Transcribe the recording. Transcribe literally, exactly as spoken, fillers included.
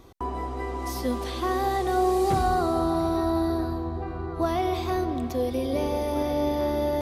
Subhanallah walhamdulillah.